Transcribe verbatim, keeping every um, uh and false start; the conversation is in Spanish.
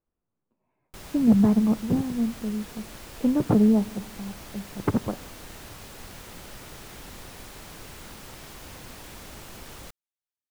Sin embargo, nuevamente dijo que no podía aceptar esta propuesta.